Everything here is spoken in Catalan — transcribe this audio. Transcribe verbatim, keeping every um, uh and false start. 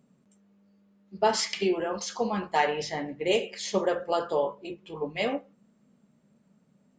Va escriure uns comentaris en grec sobre Plató i Ptolemeu.